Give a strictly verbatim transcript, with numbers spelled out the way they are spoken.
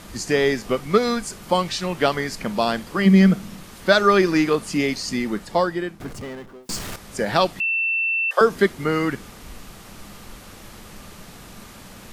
these days, but Moods functional gummies combine premium, federally legal T H C with targeted botanicals to help you perfect mood